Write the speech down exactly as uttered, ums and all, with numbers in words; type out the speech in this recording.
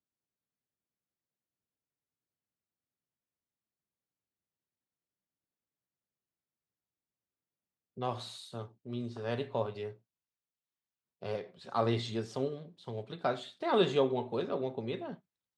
Nossa, misericórdia. É, alergias são, são complicadas. Tem alergia a alguma coisa, alguma comida?